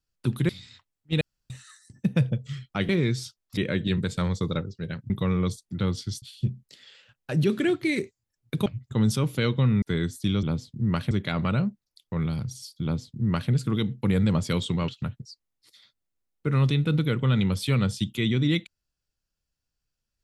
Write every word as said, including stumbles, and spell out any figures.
¿Tú crees? Mira, aquí es que aquí empezamos otra vez, mira, con los, los este, yo creo que comenzó feo con este estilos, las imágenes de cámara, con las, las imágenes, creo que ponían demasiado zoom a los personajes, pero no tiene tanto que ver con la animación, así que yo diría que